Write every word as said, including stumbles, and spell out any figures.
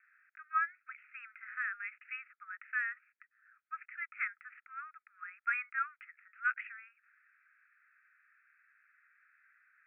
The one which seemed to her most feasible at first was to attempt to spoil the boy by indulgence and luxury.